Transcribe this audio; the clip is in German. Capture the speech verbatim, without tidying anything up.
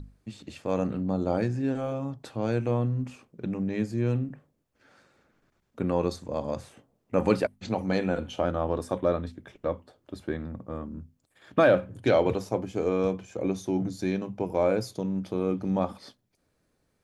Ich, ich war dann in Malaysia, Thailand, Indonesien. Genau, das war's. Da wollte ich eigentlich noch Mainland China, aber das hat leider nicht geklappt. Deswegen, ähm, naja, ja, aber das habe ich, äh, hab ich alles so gesehen und bereist und äh, gemacht.